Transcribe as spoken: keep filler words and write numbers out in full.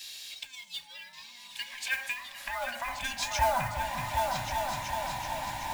Protected from future